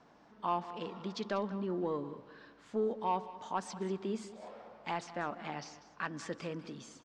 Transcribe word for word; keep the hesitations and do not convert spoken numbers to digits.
of a digital new world full of possibilities as well as uncertainties.